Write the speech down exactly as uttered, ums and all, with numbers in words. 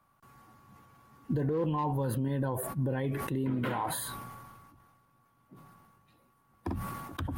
The doorknob was made of bright clean brass.